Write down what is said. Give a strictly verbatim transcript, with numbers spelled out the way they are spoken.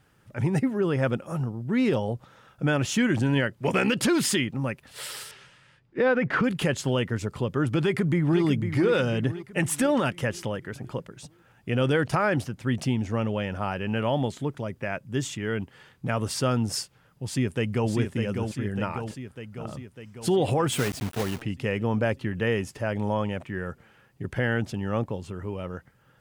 I mean, they really have an unreal amount of shooters. And they're like, well, then the two seed. And I'm like, yeah, they could catch the Lakers or Clippers, but they could be really could be good really, really, and still not catch the Lakers and Clippers. You know, there are times that three teams run away and hide, and it almost looked like that this year. And now the Suns, we'll see if they go we'll with the other three or not. See if they go. See if they go. It's a little horse racing for you, P K, going back to your days, tagging along after your your parents and your uncles or whoever.